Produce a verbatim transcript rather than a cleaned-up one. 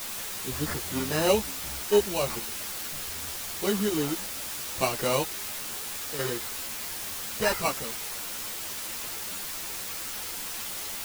Is this a funeral? It wasn't. Where'd you lose? Paco. Eric. Yeah, Paco.